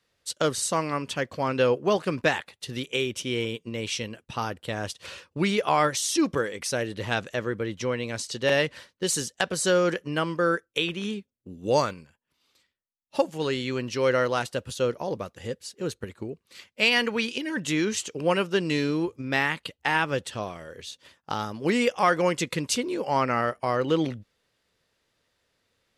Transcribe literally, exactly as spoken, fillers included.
of Sangam Taekwondo. Welcome back to the A T A Nation podcast. We are super excited to have everybody joining us today. This is episode number eighty-one. Hopefully you enjoyed our last episode all about the hips. It was pretty cool. And we introduced one of the new Mac avatars. Um, we are going to continue on our, our little